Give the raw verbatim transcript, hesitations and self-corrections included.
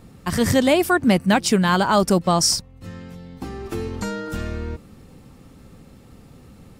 Geleverd met Nationale Autopas.